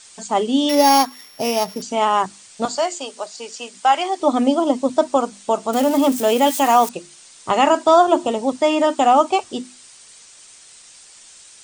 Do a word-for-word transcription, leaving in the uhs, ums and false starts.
salida, eh, así sea, no sé si, pues si, si varios de tus amigos les gusta, por, por poner un ejemplo, ir al karaoke. Agarra a todos los que les guste ir al karaoke y